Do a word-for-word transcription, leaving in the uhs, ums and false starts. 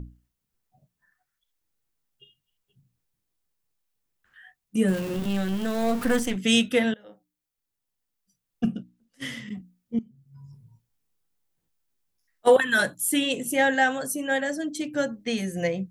Dios mío, no, crucifíquenlo. O bueno, sí, sí hablamos, si no eras un chico Disney.